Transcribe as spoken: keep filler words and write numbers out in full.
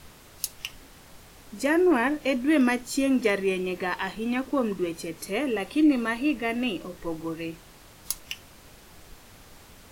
Januar e dwe ma chieng' jarieny ga ahinya kuom dweche te, lakini ma higa ni opogore.